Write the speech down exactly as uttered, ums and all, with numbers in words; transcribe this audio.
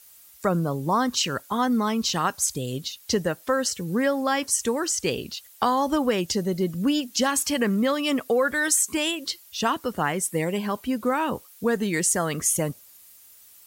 From the launch your online shop stage to the first real-life store stage, all the way to the did we just hit a million orders stage, Shopify's there to help you grow. Whether you're selling cent-